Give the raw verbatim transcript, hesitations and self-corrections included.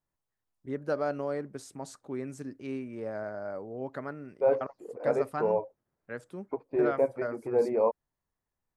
بيبدأ بقى ان هو يلبس ماسك وينزل ايه، ي- وهو كمان بس يعرف كذا عرفته فن. اه. عرفته. شفت طلع كام في فيديو في كده ليه اه.